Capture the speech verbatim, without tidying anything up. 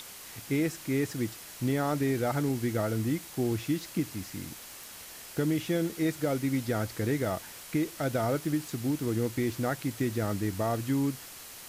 ਇਸ ਕੇਸ ਵਿੱਚ ਨਿਆਂ ਦੇ ਰਾਹ ਨੂੰ ਵਿਗਾੜਨ ਦੀ ਕੋਸ਼ਿਸ਼ ਕੀਤੀ ਸੀ। ਕਮਿਸ਼ਨ ਇਸ ਗੱਲ ਦੀ ਵੀ ਜਾਂਚ ਕਰੇਗਾ ਕਿ ਅਦਾਲਤ ਵਿੱਚ ਸਬੂਤ ਵਜੋਂ ਪੇਸ਼ ਨਾ ਕੀਤੇ ਜਾਣ ਦੇ ਬਾਵਜੂਦ